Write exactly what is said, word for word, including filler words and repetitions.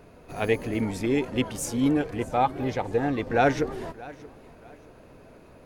Avec les musées, les piscines, les parcs, les jardins, les plages.